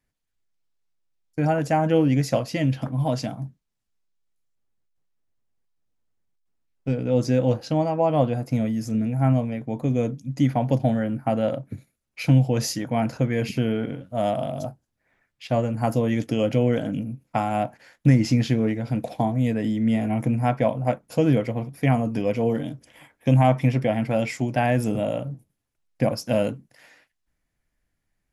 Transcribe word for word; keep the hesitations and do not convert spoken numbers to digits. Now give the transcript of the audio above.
所以他在加州一个小县城，好像。对对，我觉得我《生活大爆炸》我觉得还挺有意思，能看到美国各个地方不同人他的生活习惯，特别是呃，Sheldon 他作为一个德州人，他内心是有一个很狂野的一面，然后跟他表他喝醉酒之后非常的德州人，跟他平时表现出来的书呆子的表呃